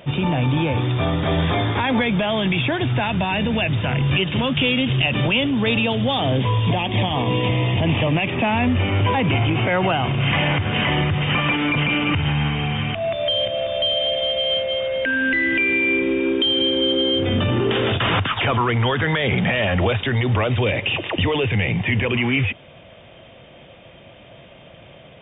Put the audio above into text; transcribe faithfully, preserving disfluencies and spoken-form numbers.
nineteen ninety-eight. I'm Greg Bell, and be sure to stop by the website. It's located at when radio was dot com. Until next time, I bid you farewell. Covering northern Maine and western New Brunswick, you're listening to W E G.